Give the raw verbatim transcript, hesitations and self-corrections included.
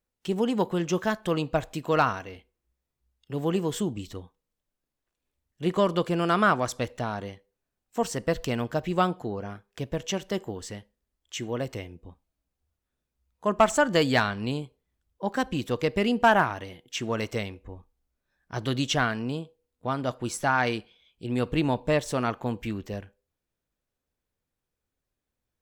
che volevo quel giocattolo in particolare. Lo volevo subito. Ricordo che non amavo aspettare, forse perché non capivo ancora che per certe cose ci vuole tempo. Col passar degli anni ho capito che per imparare ci vuole tempo. A dodici anni, quando acquistai il mio primo personal computer,